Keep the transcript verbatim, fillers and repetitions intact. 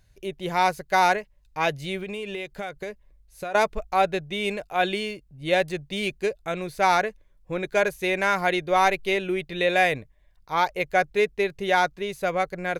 इतिहासकार आ जीवनी लेखक शरफ अद-दीन अली यज़दीक अनुसार हुनकर सेना हरिद्वारकेँ लूटि लेलनि आ एकत्रित तीर्थयात्री सभक नर्तकी देखबाक लेल ओतय पहुँचि गेल।